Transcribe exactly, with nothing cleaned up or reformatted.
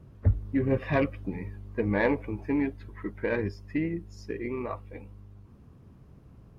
"You have helped me." The man continued to prepare his tea, saying nothing.